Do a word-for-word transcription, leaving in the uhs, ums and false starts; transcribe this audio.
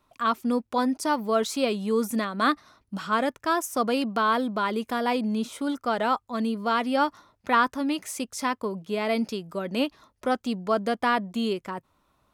आफ्नो पन्चवर्षीय योजनामा भारतका सबै बालबालिकालाई निशुल्क र अनिवार्य प्राथमिक शिक्षाको ग्यारेन्टी गर्ने प्रतिबद्धता दिएका